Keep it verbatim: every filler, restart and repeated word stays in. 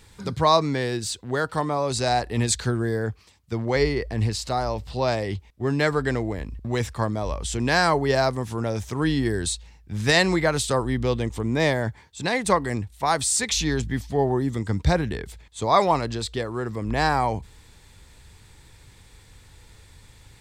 The problem is where Carmelo's at in his career, the way and his style of play, we're never going to win with Carmelo. So now we have him for another three years. Then we got to start rebuilding from there. So now you're talking five, six years before we're even competitive. So I want to just get rid of him now.